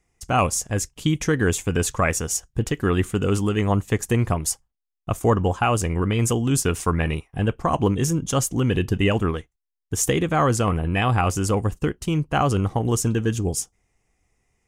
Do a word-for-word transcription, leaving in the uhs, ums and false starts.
spouse as key triggers for this crisis, particularly for those living on fixed incomes. Affordable housing remains elusive for many, and the problem isn't just limited to the elderly. The state of Arizona now houses over thirteen thousand homeless individuals.